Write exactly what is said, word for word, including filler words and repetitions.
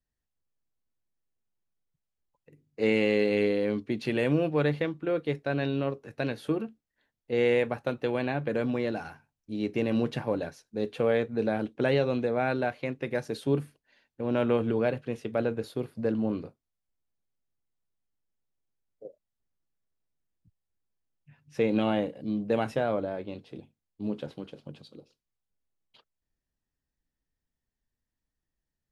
Eh, Pichilemu, por ejemplo, que está en el norte, está en el sur, es bastante buena, pero es muy helada y tiene muchas olas. De hecho, es de las playas donde va la gente que hace surf, es uno de los lugares principales de surf del mundo. Sí, no, es demasiada ola aquí en Chile. Muchas, muchas, muchas olas.